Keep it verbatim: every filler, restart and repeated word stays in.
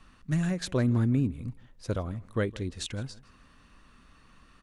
"May I explain my meaning?" said I, greatly distressed.